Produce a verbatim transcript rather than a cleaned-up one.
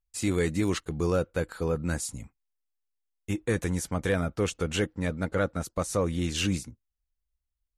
Сивая девушка была так холодна с ним. И это несмотря на то, что Джек неоднократно спасал ей жизнь.